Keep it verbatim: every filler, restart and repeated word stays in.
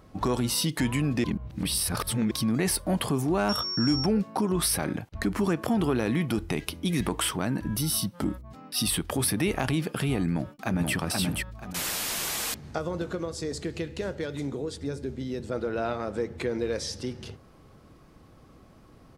Encore ici que d'une des Sarton qui nous laisse entrevoir le bond colossal que pourrait prendre la ludothèque Xbox One d'ici peu, si ce procédé arrive réellement à maturation. Avant de commencer, est-ce que quelqu'un a perdu une grosse pièce de billet de vingt dollars avec un élastique ?